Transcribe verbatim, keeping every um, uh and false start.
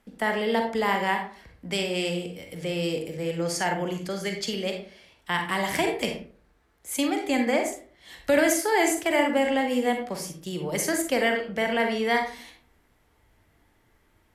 quitarle la plaga de, de, de los arbolitos del chile a, a la gente. ¿Sí me entiendes? Pero eso es querer ver la vida en positivo. Eso es querer ver la vida